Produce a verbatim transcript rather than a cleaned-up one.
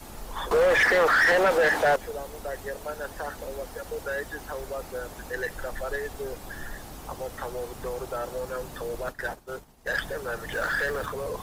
خیلی بهتر شدم اگر من تحت وقت دایجه توبت من الکترافرید اما تمام دور درمانم توبت کرده گشتم نمیشه خیلی خوب